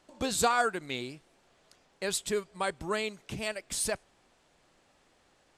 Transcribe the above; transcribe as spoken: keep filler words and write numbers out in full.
bizarre to me as to my brain can't accept